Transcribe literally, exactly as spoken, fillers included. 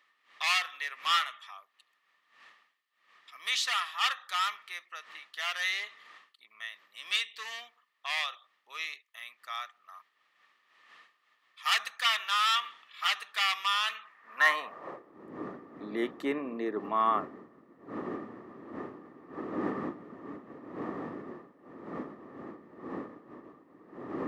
और निर्माण भाव की। हमेशा हर काम के प्रति क्या रहे कि मैं निमित्त हूं और कोई अहंकार ना हो। हद का नाम, हद का मान नहीं, लेकिन निर्माण।